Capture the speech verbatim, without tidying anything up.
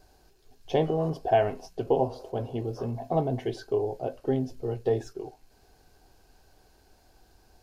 Chamberlain's parents divorced when he was in elementary school at Greensboro Day School.